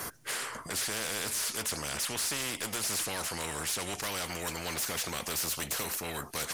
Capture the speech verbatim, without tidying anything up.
It's, it's, it's a mess. We'll see. This is far from over, so we'll probably have more than one discussion about this as we go forward. But